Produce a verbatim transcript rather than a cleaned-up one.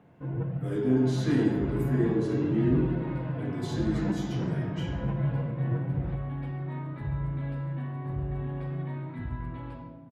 They then see that the fields are new and the seasons change.